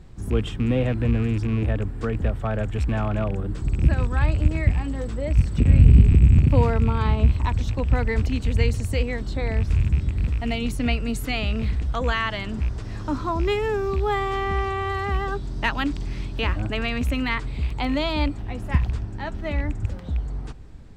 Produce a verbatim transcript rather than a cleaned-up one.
which may have been the reason we had to break that fight up just now in Elwood. So right here under this tree, for my after school program teachers, they used to sit here in chairs and they used to make me sing Aladdin, a whole new world. That one? Yeah, yeah, they made me sing that. And then I sat up there